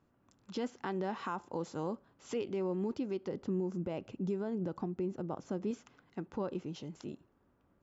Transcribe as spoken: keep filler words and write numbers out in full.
Just under half also said they were motivated to move back given the complaints about service and poor efficiency.